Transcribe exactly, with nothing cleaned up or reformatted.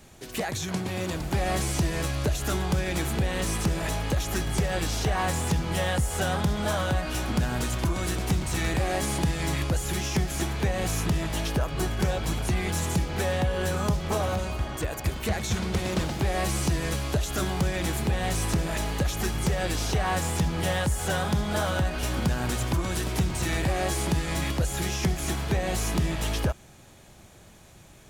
Как же меня бесит то, что мы не вместе, то, что делит счастье не со мной. Но ведь будет интересней, посвящу все песни, чтобы пробудить в тебе любовь. Детка, как же меня бесит то, что мы не вместе, то, что делит счастье не со мной. Но ведь будет интересней, посвящу все песни, чтобы